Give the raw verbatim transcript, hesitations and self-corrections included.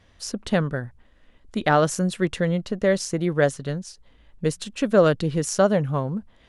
September. The Allisons returning to their city residence, Mister Travilla to his southern home,